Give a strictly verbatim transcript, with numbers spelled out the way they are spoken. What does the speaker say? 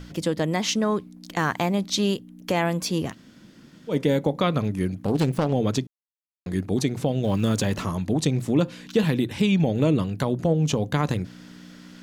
叫做 National Energy Guarantee 嘅。為嘅國家能源保證方案或者能源保證方案啦，就係談保政府咧一系列希望咧能夠幫助家庭